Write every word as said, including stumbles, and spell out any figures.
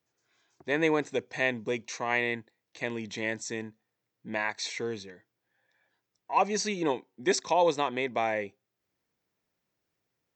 Then they went to the pen, Blake Treinen, Kenley Jansen, Max Scherzer. Obviously, you know, this call was not made by